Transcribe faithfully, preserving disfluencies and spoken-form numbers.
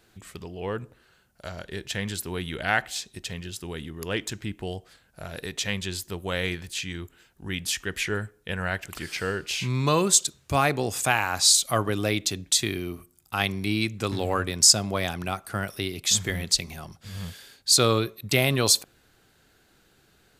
for the Lord. Uh, it changes the way you act. It changes the way you relate to people. Uh, it changes the way that you read Scripture, interact with your church. Most Bible fasts are related to, I need the mm-hmm. Lord in some way. I'm not currently experiencing mm-hmm. Him. Mm-hmm. So Daniel's